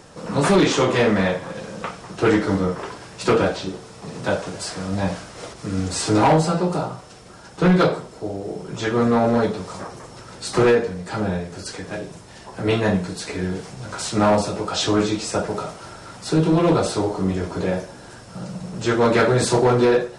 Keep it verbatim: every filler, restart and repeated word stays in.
ものすごく一生懸命取り組む人たちだったんですけどね、うん、素直さとかとにかくこう自分の思いとかストレートにカメラにぶつけたりみんなにぶつけるなんか素直さとか正直さとかそういうところがすごく魅力で、自分は逆にそこで